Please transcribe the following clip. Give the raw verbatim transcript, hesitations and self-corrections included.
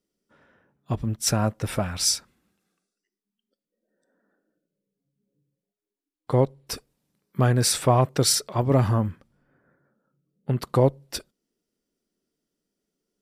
ab dem zehnten Vers. Gott meines Vaters Abraham und Gott